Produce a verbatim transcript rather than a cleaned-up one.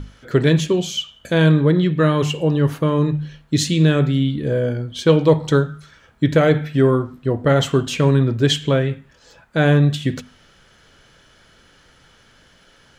credentials. And when you browse on your phone, you see now the uh, Cell Doctor. You type your, your password shown in the display and you